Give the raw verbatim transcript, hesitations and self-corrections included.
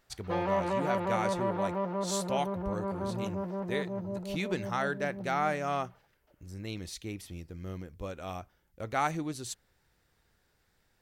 basketball guys. You have guys who are like stockbrokers. In there, the Cuban hired that guy. Uh, his name escapes me at the moment, but uh, a guy who was a